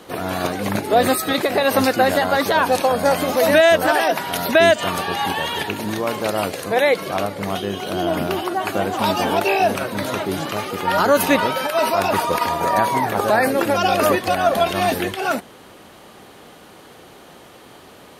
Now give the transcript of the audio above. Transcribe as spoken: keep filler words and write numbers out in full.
Dois explica que era essa metade já tá já. Svet, Svet. UR যারা আছে তারা তোমাদের প্রিপারেশন করে তিনশো তেইশটা আরো স্পিড টার্গেট করতে হবে। এখন হাজার